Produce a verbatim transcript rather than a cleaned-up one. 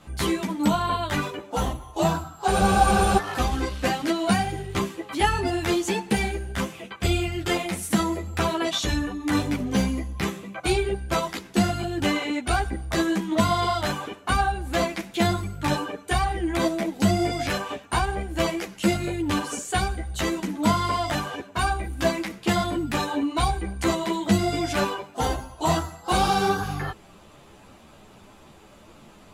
Noir. Oh, oh, oh. Quand le Père Noël vient me visiter, il descend par la cheminée. Il porte des bottes noires avec un pantalon rouge, avec une ceinture noire, avec un beau manteau rouge. Oh, oh, oh.